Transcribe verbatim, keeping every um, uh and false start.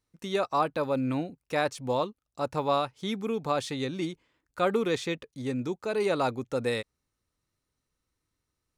ಈ ರೀತಿಯ ಆಟವನ್ನು ಕ್ಯಾಚ್ಬಾಲ್ ಅಥವಾ ಹೀಬ್ರೂ ಭಾಷೆಯಲ್ಲಿ ಕಡುರೆಶೆಟ್ ಎಂದು ಕರೆಯಲಾಗುತ್ತದೆ.